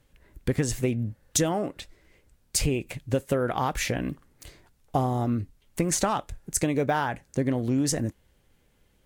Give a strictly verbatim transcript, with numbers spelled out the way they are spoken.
Because if they don't take the third option, um, things stop. It's going to go bad. They're going to lose, and